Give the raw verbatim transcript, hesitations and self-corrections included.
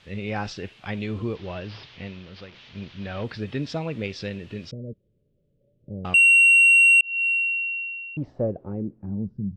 And he asked if I knew who it was, and I was like, no, because it didn't sound like Mason. It didn't sound like. Um, he said, "I'm Allison